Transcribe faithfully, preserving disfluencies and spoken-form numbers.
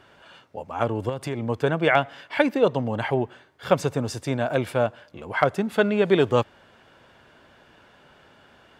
ومعروضات المتنوعة حيث يضم نحو خمسة وستين ألف لوحة فنية بالإضافة